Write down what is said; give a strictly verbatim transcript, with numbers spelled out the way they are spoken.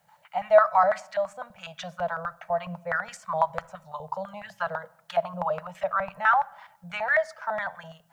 And there are still some pages that are reporting very small bits of local news that are getting away with it right now. There is currently